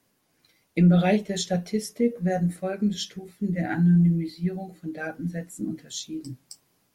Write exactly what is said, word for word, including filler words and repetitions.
Im Bereich der Statistik werden folgende Stufen der Anonymisierung von Datensätzen unterschieden.